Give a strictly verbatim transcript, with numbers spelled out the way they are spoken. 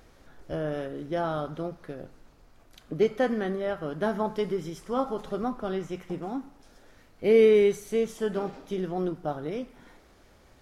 Euh, il y a donc euh, des tas de manières d'inventer des histoires autrement qu'en les écrivant. Et c'est ce dont ils vont nous parler.